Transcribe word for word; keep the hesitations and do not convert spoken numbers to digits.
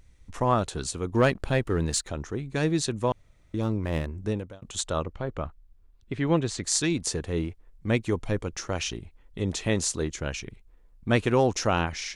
proprietors of a great paper in this country gave his advice to a young man then about to start a paper. "If you want to succeed," said he, "make your paper trashy, intensely trashy. Make it all trash,